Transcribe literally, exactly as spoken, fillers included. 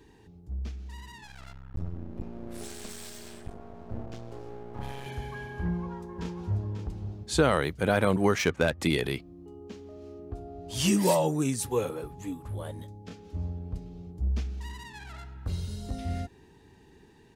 Sorry, but I don't worship that deity. You always were a rude one.